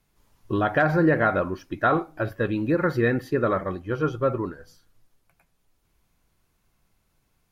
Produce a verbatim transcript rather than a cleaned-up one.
La casa llegada a l'hospital esdevingué residència de les religioses Vedrunes.